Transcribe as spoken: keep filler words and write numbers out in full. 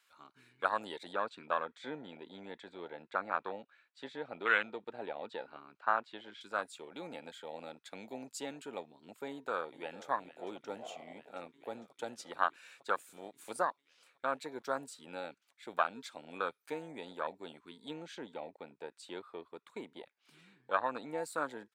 啊。然后呢，也是邀请到了知名的音乐制作人张亚东。其实很多人都不太了解他，他其实是在九六年的时候呢，成功监制了王菲的原创国语专辑，嗯、呃，专专辑哈，叫《浮浮躁》。然后这个专辑呢，是完成了根源摇滚与英式摇滚的结合和蜕变。然后呢，应该算是